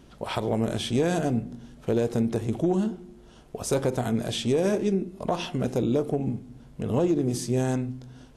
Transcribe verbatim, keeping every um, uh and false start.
وحرم أشياء فلا تنتهكوها، وسكت عن أشياء رحمة لكم من غير نسيان